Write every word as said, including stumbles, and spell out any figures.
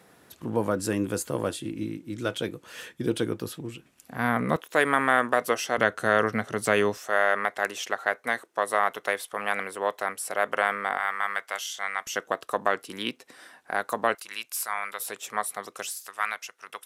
spróbować zainwestować i, i, i dlaczego i do czego to służy? No tutaj mamy bardzo szereg różnych rodzajów metali szlachetnych. Poza tutaj wspomnianym złotem, srebrem mamy też na przykład kobalt i lit. Kobalt i lit są dosyć mocno wykorzystywane przy produkcji